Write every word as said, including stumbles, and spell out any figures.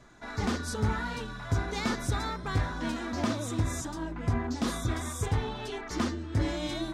That's alright, that's alright, baby. Say sorry.